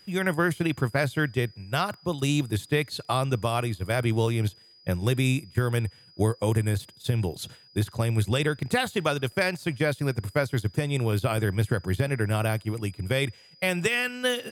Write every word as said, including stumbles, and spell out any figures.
University professor did not believe the sticks on the bodies of Abby Williams and Libby German were Odinist symbols. This claim was later contested by the defense, suggesting that the professor's opinion was either misrepresented or not accurately conveyed. And then